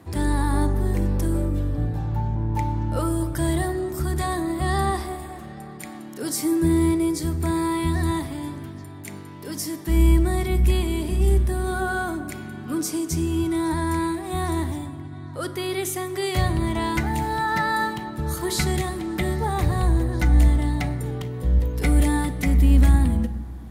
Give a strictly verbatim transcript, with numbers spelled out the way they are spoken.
मैंने जो पाया है तुझ पे मर के ही तो मुझे जीना आया है। ओ तेरे संग यारा खुश रंग